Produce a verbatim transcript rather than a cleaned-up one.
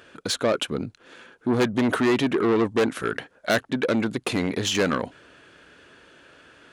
a Scotsman, who had been created Earl of Brentford, acted under the king as general.